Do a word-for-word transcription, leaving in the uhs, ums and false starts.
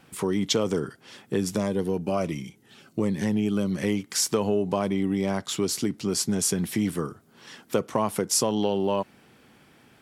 for each other is that of a body. When any limb aches, the whole body reacts with sleeplessness and fever. The Prophet sallallahu